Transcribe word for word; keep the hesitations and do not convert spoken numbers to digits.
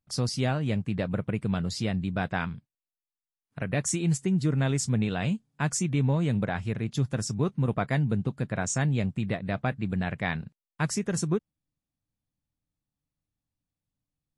sosial yang tidak berperi kemanusiaan di Batam. Redaksi Insting Jurnalis menilai, aksi demo yang berakhir ricuh tersebut merupakan bentuk kekerasan yang tidak dapat dibenarkan. Aksi tersebut